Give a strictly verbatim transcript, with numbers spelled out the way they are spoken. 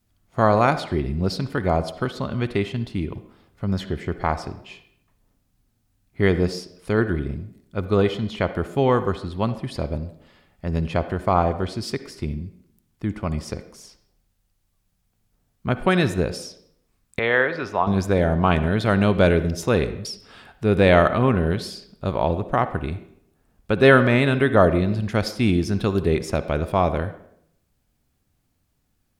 For our last reading, listen for God's personal invitation to you from the scripture passage. Hear this third reading of Galatians chapter four, verses one through seven, and then chapter five, verses sixteen through twenty-six. My point is this: heirs, as long as they are minors, are no better than slaves, though they are owners of all the property, but they remain under guardians and trustees until the date set by the father.